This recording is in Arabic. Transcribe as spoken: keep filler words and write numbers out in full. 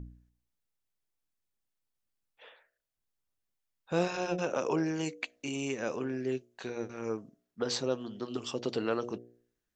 آه، اقول لك ايه اقول لك آه، مثلا من ضمن الخطط اللي انا كنت